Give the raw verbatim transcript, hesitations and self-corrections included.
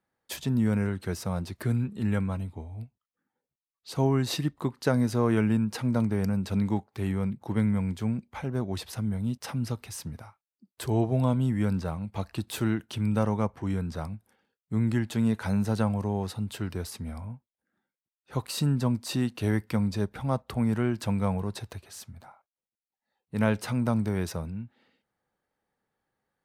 추진위원회를 결성한 지 근 일 년 만이고 서울 시립극장에서 열린 창당대회는 전국 대의원 구백 명 중 팔백오십삼 명이 참석했습니다. 조봉암이 위원장, 박기출, 김다로가 부위원장, 윤길중이 간사장으로 선출되었으며 혁신정치, 계획경제, 평화통일을 정강으로 채택했습니다. 이날 창당대회에선